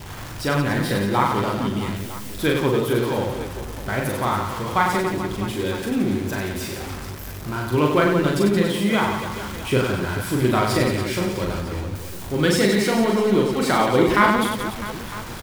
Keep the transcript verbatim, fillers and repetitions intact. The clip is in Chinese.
将男神拉回到地面。最后的最后，白子画和花千骨同学终于在一起了，满足了观众的精神需要，却很难复制到现实生活当中。我们现实生活中有不少维他不